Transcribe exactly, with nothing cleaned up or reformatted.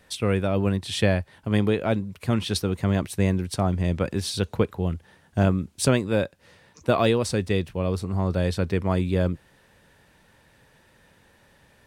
story that I wanted to share. I mean, we, I'm conscious that we're coming up to the end of time here, but this is a quick one. Um, something that that I also did while I was on holiday is I did my um,